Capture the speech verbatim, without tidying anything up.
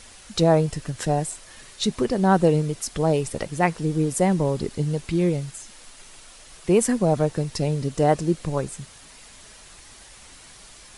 Daring to confess, she put another in its place that exactly resembled it in appearance. This, however, contained a deadly poison.